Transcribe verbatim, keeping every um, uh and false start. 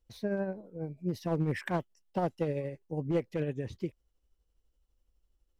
Să mi s-au mișcat toate obiectele de sticlă.